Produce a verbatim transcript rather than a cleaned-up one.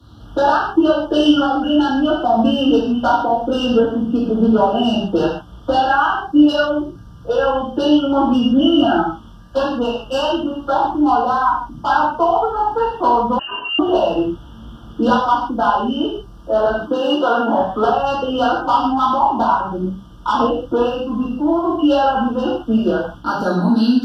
Será que eu tenho alguém na minha família que está sofrendo esse tipo de violência? Será que eu, eu tenho uma vizinha? Quer dizer, eles despertam um olhar para todas as pessoas, homens e mulheres. E a partir daí, elas sentam, elas refletem e elas fazem uma abordagem a respeito de tudo que ela vivencia. Até o momento,